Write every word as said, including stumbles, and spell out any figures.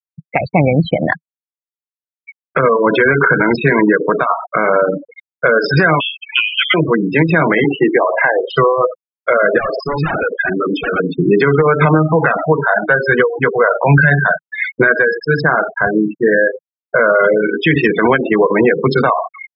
改善人权呢？呃，我觉得可能性也不大。呃呃，实际上政府已经向媒体表态说，呃，要私下的谈人权问题，也就是说他们不敢不谈，但是又又不敢公开谈。那在私下谈一些呃具体什么问题，我们也不知道。